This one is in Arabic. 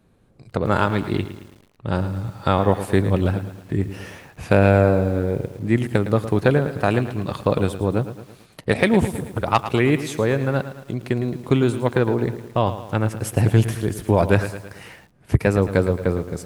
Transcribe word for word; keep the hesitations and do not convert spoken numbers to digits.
طب انا اعمل ايه؟ ما هروح فين ولا هعمل ايه؟ فدي اللي كانت ضغط، وتالي اتعلمت من اخطاء الاسبوع ده. الحلو في عقليتي شويه ان انا يمكن كل اسبوع كده بقول ايه، اه انا استهبلت في الاسبوع ده في كذا وكذا وكذا وكذا.